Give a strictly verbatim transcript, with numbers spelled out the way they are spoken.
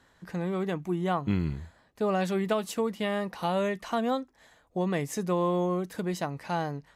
可能有一点不一样。嗯，对我来说一到秋天가을 타면我每次都特别想看